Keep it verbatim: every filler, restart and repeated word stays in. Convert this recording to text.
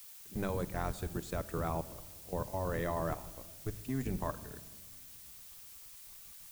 renoic acid receptor alpha, or R A R alpha, with fusion partners.